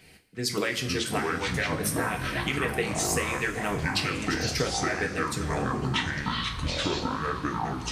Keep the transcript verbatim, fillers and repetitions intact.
this relationship's not going to work out. It's not. Even if they say they're going to change, just trust me, I've been there too long.